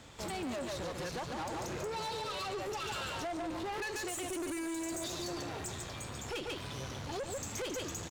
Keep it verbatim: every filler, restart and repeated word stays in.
Twee neuzen, wat is dat nou? Kunstwerk in de buurt. Hey, hey, hey.